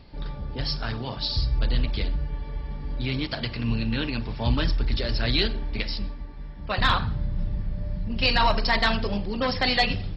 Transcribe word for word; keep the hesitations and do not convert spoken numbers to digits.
Yes, I was. But then again, ianya tak ada kena-mengena dengan performance pekerjaan saya dekat sini. Puan Am, mungkin awak bercadang untuk membunuh sekali lagi?